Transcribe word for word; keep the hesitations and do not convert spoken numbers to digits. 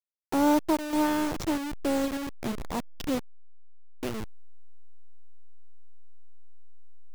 Uh, karena something and object thing.